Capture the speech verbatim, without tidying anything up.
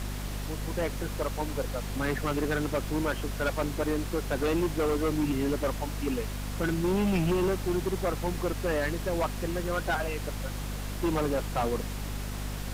मोठमोठे actors perform करतात. महेश मांजरेकरांपासून अशोक सराफांपर्यंत सगळ्यांनीच जवळजवळ मी लिहिलेलं परफॉर्म केलंय. पण मी लिहिलेलं कोणीतरी परफॉर्म करतोय आणि त्या वाक्यांना जेव्हा टाळ्या येतात ते मला जास्त आवडतं.